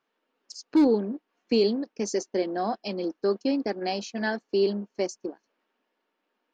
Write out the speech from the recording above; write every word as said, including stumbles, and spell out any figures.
Spoon film que se estrenó en el Tokyo International Film Festival.